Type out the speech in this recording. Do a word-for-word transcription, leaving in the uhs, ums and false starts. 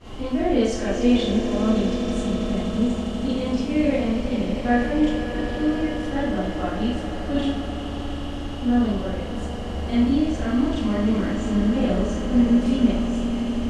In various crustaceans belonging to the same families, the anterior and fin are furnished with peculiar thread-like bodies, which are mulling organs, and these are much more numerous in the males than in the females.